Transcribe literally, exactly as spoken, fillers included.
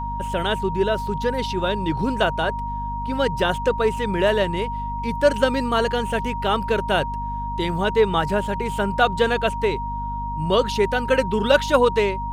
सणासुदीला सूचनेशिवाय निघून जातात किंवा जास्त पैसे मिळाल्याने इतर जमीन मालकांसाठी काम करतात तेव्हा ते माझ्यासाठी संतापजनक असते. मग शेतांकडे दुर्लक्ष होते.